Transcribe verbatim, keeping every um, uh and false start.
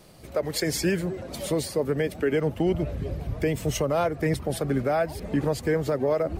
Está muito sensível, as pessoas obviamente perderam tudo, tem funcionário, tem responsabilidades e o que nós queremos agora